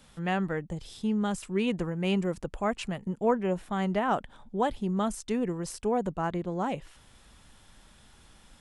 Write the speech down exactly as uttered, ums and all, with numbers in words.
remembered that he must read the remainder of the parchment in order to find out what he must do to restore the body to life.